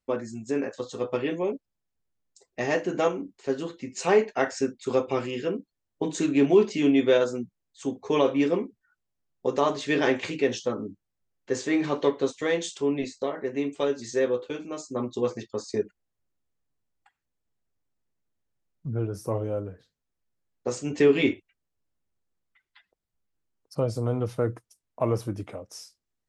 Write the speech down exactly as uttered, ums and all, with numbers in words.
mal diesen Sinn, etwas zu reparieren wollen. Er hätte dann versucht, die Zeitachse zu reparieren und zu Multi-Universen zu kollabieren. Und dadurch wäre ein Krieg entstanden. Deswegen hat Doktor Strange Tony Stark in dem Fall sich selber töten lassen, damit sowas nicht passiert. Wilde Story, ehrlich. Das ist eine Theorie. Das heißt im Endeffekt, alles für die Katz.